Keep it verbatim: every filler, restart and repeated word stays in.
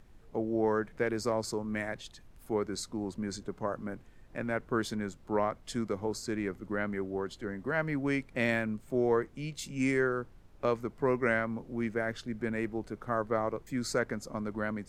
award that is also matched for the school's music department. And that person is brought to the host city of the Grammy Awards during Grammy Week. And for each year of the program, we've actually been able to carve out a few seconds on the Grammy